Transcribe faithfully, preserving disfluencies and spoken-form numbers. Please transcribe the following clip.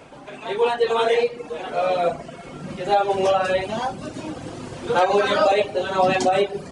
Di bulan Januari uh, kita memulai tahun yang baik dengan awal yang baik.